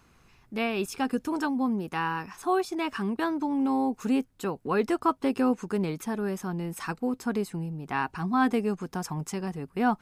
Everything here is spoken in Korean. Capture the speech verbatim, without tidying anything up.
네, 이 시각 교통정보입니다. 서울 시내 강변북로 구리 쪽 월드컵대교 부근 일 차로에서는 사고 처리 중입니다. 방화대교부터 정체가 되고요.